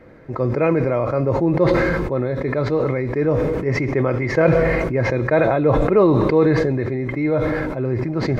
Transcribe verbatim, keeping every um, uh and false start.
encontrarme trabajando juntos, bueno, en este caso, reitero, de sistematizar y acercar a los productores, en definitiva, a los distintos